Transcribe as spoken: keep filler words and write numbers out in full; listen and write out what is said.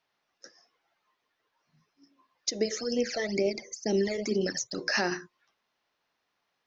To be fully funded, some lending must occur.